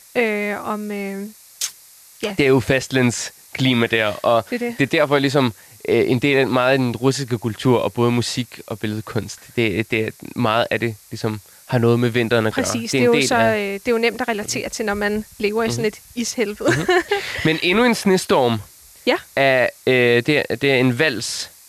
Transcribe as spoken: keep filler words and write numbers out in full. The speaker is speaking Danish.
øh, om... Øh, ja. Det er jo fastlandsklima der, og det er, det. det er derfor ligesom øh, en del af meget af den russiske kultur, og både musik og billedkunst, det, det er meget af det ligesom har noget med vinteren at gøre. Præcis, det er, det er, jo, så, af... det er jo nemt at relatere til, når man lever i mm-hmm. sådan et ishelvede. Mm-hmm. Men endnu en snestorm, ja. er, øh, det, er, det er en vals